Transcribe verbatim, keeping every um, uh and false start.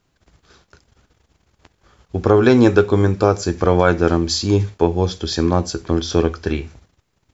управление документацией провайдером си по госту семнадцать ноль сорок три